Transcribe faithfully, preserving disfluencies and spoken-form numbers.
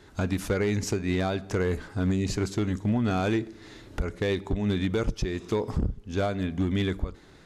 a differenza di altre amministrazioni comunali, perché il comune di Berceto già nel duemilaquattordici